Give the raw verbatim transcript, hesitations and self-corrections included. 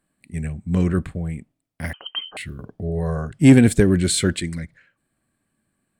you know, Motorpoint acupuncture, or even if they were just searching like